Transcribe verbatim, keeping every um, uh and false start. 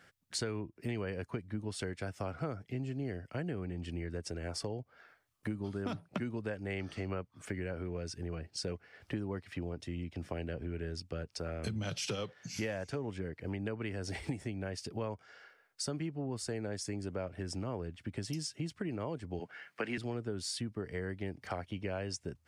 So anyway, a quick Google search, I thought, huh, engineer. I know an engineer that's an asshole. Googled him, Googled that name, came up, figured out who it was. Anyway, so do the work if you want to. You can find out who it is. But um, it matched up. Yeah, total jerk. I mean, nobody has anything nice to... Well, some people will say nice things about his knowledge because he's he's pretty knowledgeable, but he's one of those super arrogant, cocky guys that